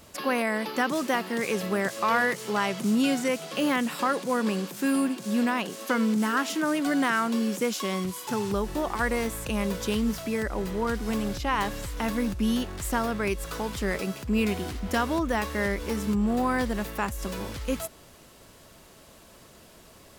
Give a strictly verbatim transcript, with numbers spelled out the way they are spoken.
Square Double Decker is where art, live music, and heartwarming food unite. From nationally renowned musicians to local artists and James Beard award-winning chefs, every beat celebrates culture and community. Double Decker is more than a festival. It's